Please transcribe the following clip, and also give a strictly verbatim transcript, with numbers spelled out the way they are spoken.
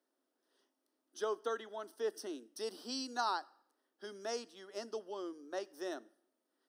Job thirty-one fifteen. Did he not who made you in the womb make them?